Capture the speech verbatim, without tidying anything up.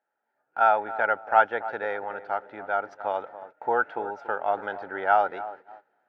Uh, we've got a project today I want to talk to you about. It's called Core Tools for Augmented Reality.